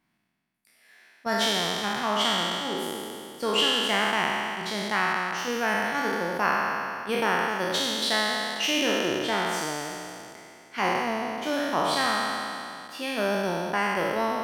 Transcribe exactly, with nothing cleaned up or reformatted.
万次郎他套上了裤子，走上了甲板，一阵大风吹乱他的头发，也把他的衬衫吹得鼓胀起来。海空就好像天鹅绒般的光